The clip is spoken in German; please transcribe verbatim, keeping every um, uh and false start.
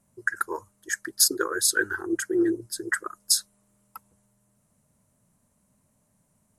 dunkelgrau, die Spitzen der äußeren Handschwingen sind schwarz.